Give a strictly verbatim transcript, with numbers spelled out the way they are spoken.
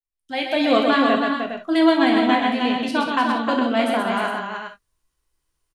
ไร้ประโยชน์มากแบบแบบเขาเรียกว่าไงงานอดิเรกที่ชอบทำมันก็ดูไร้สาระ